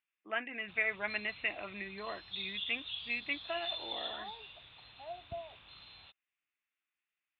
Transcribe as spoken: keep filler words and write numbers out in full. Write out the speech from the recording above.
London is very reminiscent of New York. Do you think? Do you think that or?